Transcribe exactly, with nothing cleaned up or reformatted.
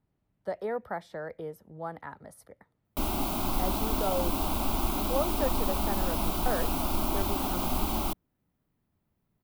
the air pressure is one atmosphere. As you go closer to the center of the Earth, there becomes